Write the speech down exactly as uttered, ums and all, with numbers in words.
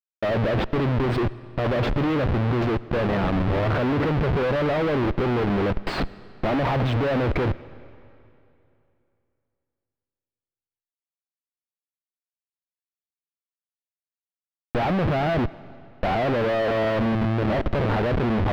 ابقى اشتري الجزء ابقى اشتري لك الجزء الثاني يا عم، وخليك انت تقراه الاول وتقول له الملابس، يعني محدش بيعمل كده. يا عم تعالى تعالى، من اكتر الحاجات اللي